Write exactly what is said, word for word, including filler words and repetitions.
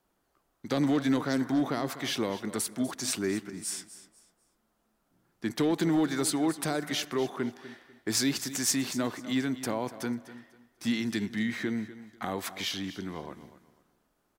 Und dann wurde noch ein Buch aufgeschlagen, das Buch des Lebens. Den Toten wurde das Urteil gesprochen, es richtete sich nach ihren Taten, die in den Büchern aufgeschrieben waren.